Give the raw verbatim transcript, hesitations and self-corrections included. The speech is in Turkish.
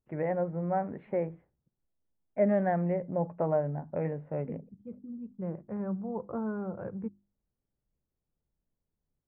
gibi en azından şey en önemli noktalarına öyle söyleyeyim. Kesinlikle. Ee, bu e, bir